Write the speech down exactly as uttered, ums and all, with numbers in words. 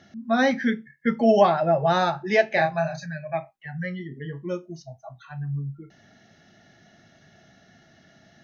ไม่คือคือกูอ่ะแบบว่าเรียกแก๊ปมาแล้วใช่ไหมแล้วแบบแก๊ปแม่งอยู่ๆก็ยกเลิกกูสองสามคันนะมึงคือ